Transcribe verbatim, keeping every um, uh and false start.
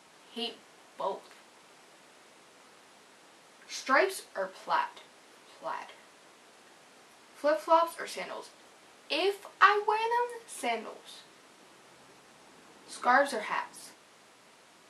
hate both. Stripes or plaid? Plaid. Flip-flops or sandals? If I wear them, sandals. Scarves or hats?